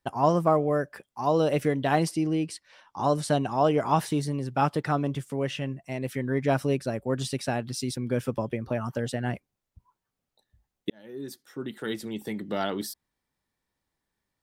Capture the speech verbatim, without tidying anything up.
all of our work, all of, if you're in dynasty leagues, all of a sudden, all your offseason is about to come into fruition. And if you're in redraft leagues, like we're just excited to see some good football being played on Thursday night. Yeah, it is pretty crazy when you think about it. We